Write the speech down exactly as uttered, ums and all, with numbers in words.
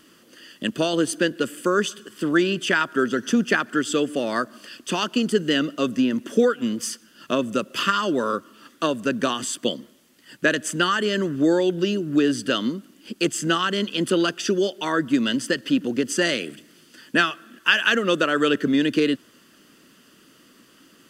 And Paul has spent the first three chapters, or two chapters so far, talking to them of the importance of the power of the gospel. That it's not in worldly wisdom, it's not in intellectual arguments that people get saved. Now, I, I don't know that I really communicated